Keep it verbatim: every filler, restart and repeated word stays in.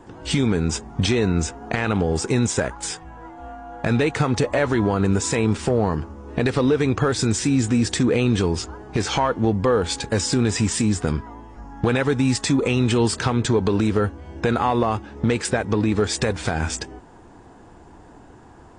humans, jinns, animals, insects. And they come to everyone in the same form, and if a living person sees these two angels, his heart will burst as soon as he sees them. Whenever these two angels come to a believer, then Allah makes that believer steadfast.